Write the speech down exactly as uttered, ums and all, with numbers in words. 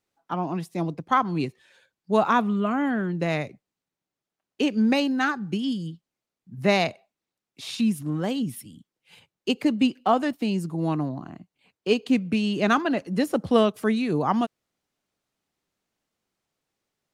I don't understand what the problem is. Well, I've learned that it may not be that she's lazy. It could be other things going on. It could be, and I'm going to, this is a plug for you. I'm going